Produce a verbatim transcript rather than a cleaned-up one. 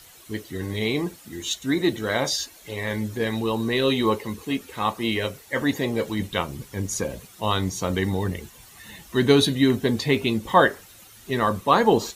with your name, your street address, and then we'll mail you a complete copy of everything that we've done and said on Sunday morning. For those of you who've been taking part in our Bible